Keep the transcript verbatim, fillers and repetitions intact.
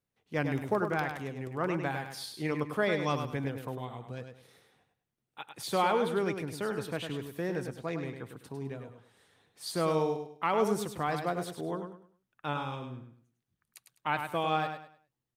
You got a new quarterback, you have new running backs. You know, McCray and Love have been there for a while, but so I was really concerned, especially with Finn as a playmaker for Toledo. So I wasn't surprised by the score. Um, I thought